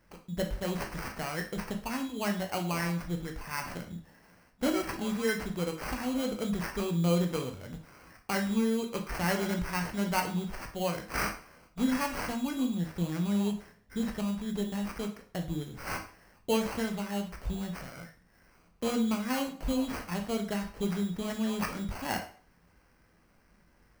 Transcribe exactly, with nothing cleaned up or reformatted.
the place to start is to find one that aligns with your passion. Then it's easier to get excited and to stay motivated. Are you excited and passionate about youth sports? Do you have someone in your family who's gone through domestic abuse or survived cancer? In my case, I photograph kids and families and pets.